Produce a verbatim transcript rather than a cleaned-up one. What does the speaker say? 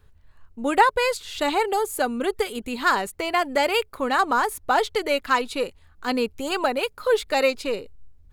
Budapest શહેરનો સમૃદ્ધ ઇતિહાસ તેના દરેક ખૂણામાં સ્પષ્ટ દેખાય છે અને તે મને ખુશ કરે છે.